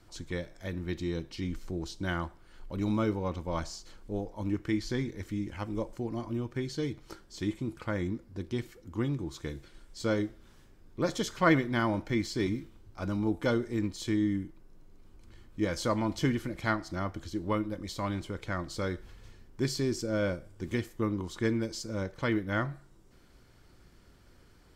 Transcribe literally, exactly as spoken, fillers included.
to get NVIDIA GeForce Now on your mobile device or on your P C if you haven't got Fortnite on your P C. So you can claim the GIF Gringle skin. So let's just claim it now on P C, and then we'll go into, yeah, so I'm on two different accounts now because it won't let me sign into account. So this is uh, the GIF Gringle skin. Let's uh, claim it now.